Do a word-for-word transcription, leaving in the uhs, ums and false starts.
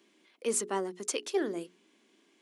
Isabella particularly.